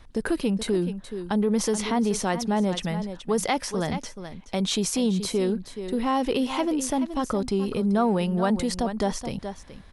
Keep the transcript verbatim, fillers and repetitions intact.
The cooking, too, under Missus Handyside's management, was excellent, and she seemed, too, to have a heaven-sent faculty in knowing when to stop dusting.